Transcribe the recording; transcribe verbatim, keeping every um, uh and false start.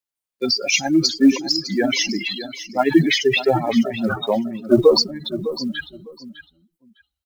Das Erscheinungsbild ist eher schlicht. Beide Geschlechter haben eine braune Oberseite und